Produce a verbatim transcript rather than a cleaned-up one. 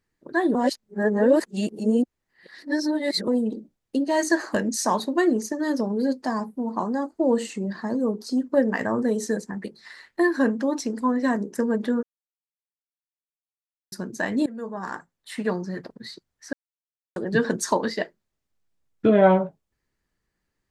但有些人如果移移民，那时候就所以应该是很少，除非你是那种就是大富豪，那或许还有机会买到类似的产品。但很多情况下，你根本就存在，你也没有办法去用这些东西，所以可能就很抽象。对啊，